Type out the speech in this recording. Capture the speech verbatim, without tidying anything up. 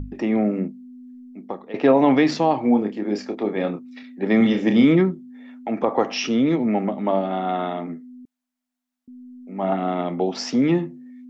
tem um, um pacote. É que ela não vem só a runa, que é esse que eu tô vendo. Ele vem um livrinho, um pacotinho, uma, uma, uma bolsinha